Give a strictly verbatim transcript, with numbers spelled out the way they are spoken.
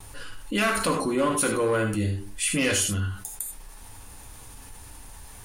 Jak to kujące gołębie. Śmieszne.